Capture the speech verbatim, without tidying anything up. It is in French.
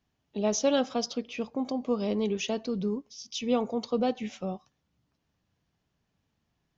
La seule infrastructure contemporaine est le château d'eau, situé en contrebas du fort.